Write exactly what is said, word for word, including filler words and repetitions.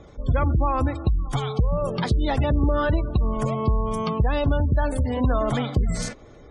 Jump for me. I see I get money. Diamonds dancing on me.